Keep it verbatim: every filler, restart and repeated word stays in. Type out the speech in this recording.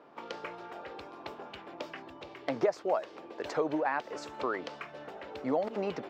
And guess what? The Tobu app is free. You only need to